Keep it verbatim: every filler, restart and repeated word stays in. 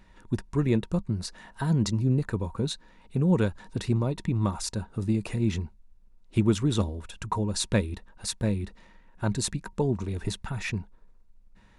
with brilliant buttons and new knickerbockers, in order that he might be master of the occasion. He was resolved to call a spade a spade, and to speak boldly of his passion.